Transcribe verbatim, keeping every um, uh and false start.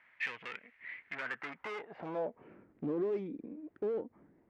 そうそう言われていて、その呪いを